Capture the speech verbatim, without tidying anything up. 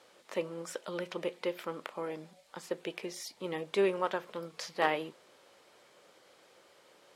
things a little bit different for him. I said, because, you know, doing what I've done today